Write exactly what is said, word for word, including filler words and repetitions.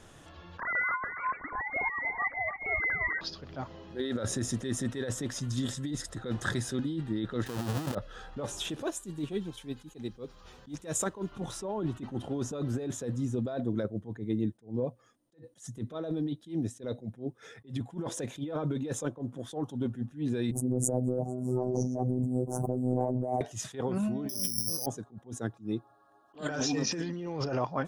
Ce truc-là. Oui, bah c'était c'était la sexy de Vilsby, c'était quand même très solide, et comme je l'avais dit, bah, alors je sais pas si c'était déjà sur Soviétique à l'époque, il était à cinquante pour cent, il était contre Osok, Zell, Sadi, Zobal, donc la compo qui a gagné le tournoi. Peut-être c'était pas la même équipe, mais c'était la compo, et du coup leur sacrière a bugué à cinquante pour cent, le tour de Pupu, ils avaient qui se fait refoule, et au fil du temps cette compo s'est inclinée. Voilà, c'est deux mille onze alors, ouais.